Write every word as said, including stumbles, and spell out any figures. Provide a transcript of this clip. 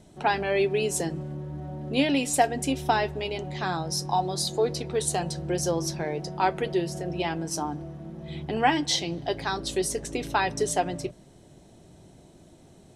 Primary reason: nearly seventy-five million cows, almost forty percent of Brazil's herd, are produced in the Amazon, and ranching accounts for sixty-five to seventy